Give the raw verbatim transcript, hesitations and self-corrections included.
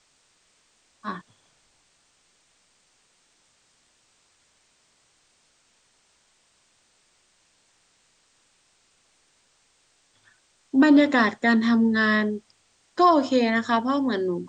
ค่ะบรรยากาศการทำงานก็โอเคนะคะเพราะเหมือนหนู